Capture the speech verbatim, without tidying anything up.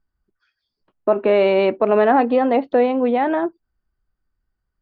Porque por lo menos aquí donde estoy en Guyana,